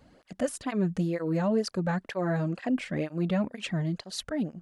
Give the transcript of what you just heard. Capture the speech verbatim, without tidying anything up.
At this time of the year, we always go back to our own country and we don't return until spring.